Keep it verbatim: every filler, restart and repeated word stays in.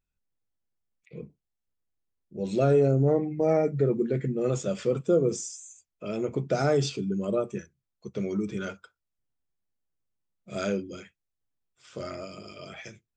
والله يا مان ما اقدر اقول لك انه انا سافرت، بس انا كنت عايش في الامارات يعني، كنت مولود هناك. اي والله. ف